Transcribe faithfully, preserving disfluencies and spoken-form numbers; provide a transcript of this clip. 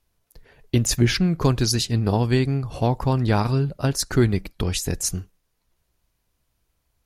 Inzwischen konnte sich in Norwegen Håkon Jarl als König durchsetzen.